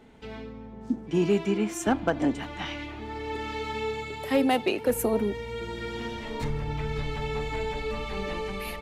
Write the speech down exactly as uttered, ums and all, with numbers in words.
धीरे धीरे सब बदल जाता है। ताई मैं बेकसूर हूँ।